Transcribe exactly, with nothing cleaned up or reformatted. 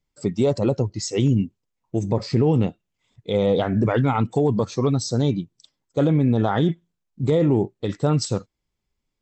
في الدقيقه تلاتة وتسعين وفي برشلونه. آه، يعني ده بعيدا عن قوه برشلونه السنه دي، اتكلم ان لعيب جاله الكانسر